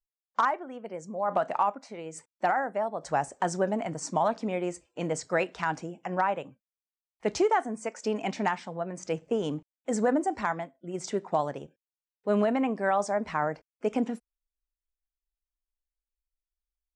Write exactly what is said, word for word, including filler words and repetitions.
I believe it is more about the opportunities that are available to us as women in the smaller communities in this great county and riding. The two thousand sixteen International Women's Day theme is Women's Empowerment Leads to Equality. When women and girls are empowered, they can fulfill